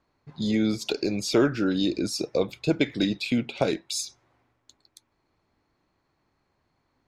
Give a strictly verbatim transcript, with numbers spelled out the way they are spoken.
used in surgery is of typically two types.